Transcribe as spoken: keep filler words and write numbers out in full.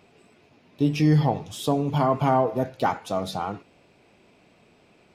啲豬紅鬆泡泡一夾就散